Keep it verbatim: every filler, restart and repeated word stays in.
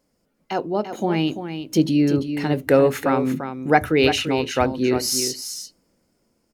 At what At point, what point did you, did you kind of go, kind of from, go from recreational, recreational drug use, drug use